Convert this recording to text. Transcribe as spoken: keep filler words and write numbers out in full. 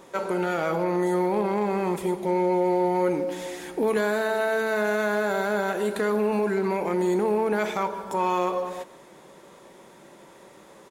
رزقناهم ينفقون أولئك هم المؤمنون حقا